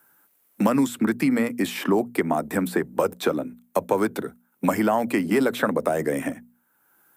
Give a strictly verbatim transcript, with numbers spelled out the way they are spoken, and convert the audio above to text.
मनुस्मृति में इस श्लोक के माध्यम से बदचलन, अपवित्र महिलाओं के ये लक्षण बताए गए हैं।